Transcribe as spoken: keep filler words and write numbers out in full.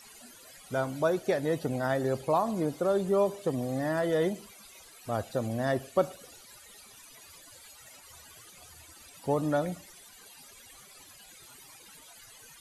đằng bấy kiện như chùm ngay lừa plong như trôi vô chùm ngay ấy và chùm ngay bất côn nắng